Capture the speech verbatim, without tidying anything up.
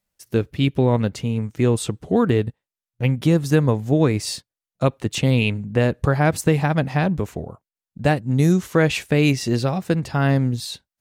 the people on the team feel supported and gives them a voice up the chain that perhaps they haven't had before. That new, fresh face is oftentimes